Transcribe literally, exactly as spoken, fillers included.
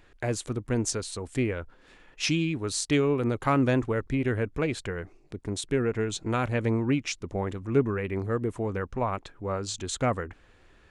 As for the Princess Sophia, she was still in the convent where Peter had placed her, the conspirators not having reached the point of liberating her before their plot was discovered.